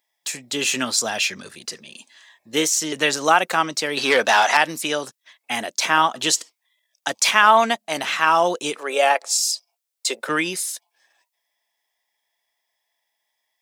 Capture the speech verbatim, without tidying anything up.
traditional slasher movie to me. This is, there's a lot of commentary here about Haddonfield and a town, just a town and how it reacts to grief.